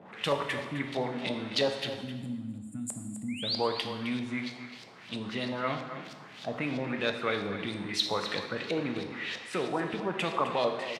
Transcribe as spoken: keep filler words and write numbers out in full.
talk to people and just to understand some things about music in general. I think maybe that's why we're doing this podcast. But anyway, so when people talk about